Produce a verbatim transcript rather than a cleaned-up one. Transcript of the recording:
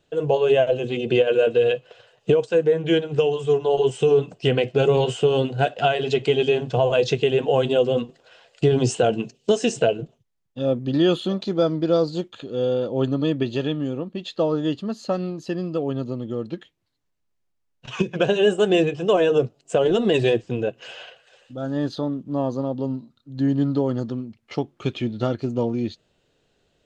balo yerleri gibi yerlerde. Yoksa benim düğünüm davul zurna olsun, yemekler olsun, ha- ailecek gelelim, halay çekelim, oynayalım gibi mi isterdin? Nasıl isterdin? Ya biliyorsun ki ben birazcık e, oynamayı beceremiyorum. Hiç dalga geçmez. Sen senin de oynadığını gördük. Ben en azından mezuniyetinde oynadım. Sen oynadın mı mezuniyetinde? Ben en son Nazan ablanın düğününde oynadım. Çok kötüydü. Herkes dalga geçti.